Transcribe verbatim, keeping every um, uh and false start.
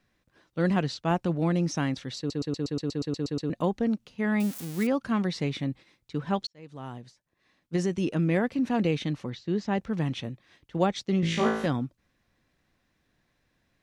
Learn how to spot the warning signs for suicide. An open, caring, real conversation to help save lives. Visit the American Foundation for Suicide Prevention to watch the new short film